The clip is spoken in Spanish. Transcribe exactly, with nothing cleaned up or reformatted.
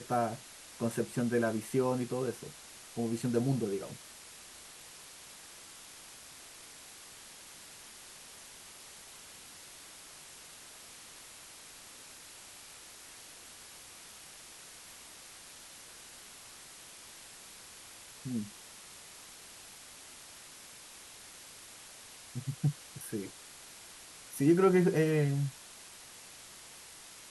esta concepción de la visión y todo eso, como visión de mundo, digamos. Mm. Sí. Sí, yo creo que eh,